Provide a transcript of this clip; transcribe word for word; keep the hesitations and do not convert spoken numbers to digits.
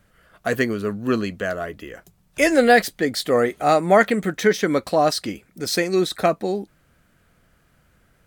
I think it was a really bad idea. In the next big story, uh, Mark and Patricia McCloskey, the Saint Louis couple